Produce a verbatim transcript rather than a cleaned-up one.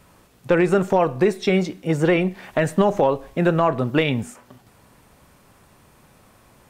The reason for this change is rain and snowfall in the northern plains.